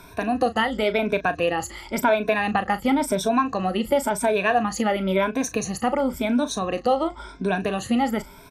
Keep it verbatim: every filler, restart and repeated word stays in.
en un total de veinte pateras. Esta veintena de embarcaciones se suman, como dices, a esa llegada masiva de inmigrantes que se está produciendo sobre todo durante los fines de